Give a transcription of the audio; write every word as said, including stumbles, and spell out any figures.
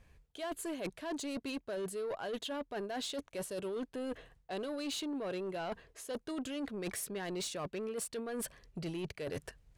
کیٛاہ ژٕ ہیٚککھا جے پی پَلزیو الٹرٛا پنٛداہ شیٚتھ کیسِرول تہٕ innovation moringa sattu drink mix میاٛنہِ shopping list منٛزٕ ڈلیٹ کٔرِتھ ؟